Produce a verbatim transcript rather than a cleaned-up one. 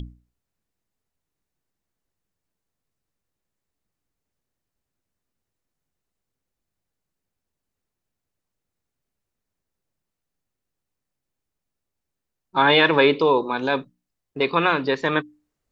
हाँ यार, वही तो मतलब देखो ना, जैसे मैं